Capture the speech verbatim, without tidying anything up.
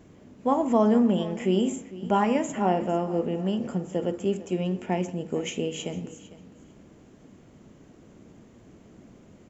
While volume may increase, buyers however will remain conservative during price negotiations.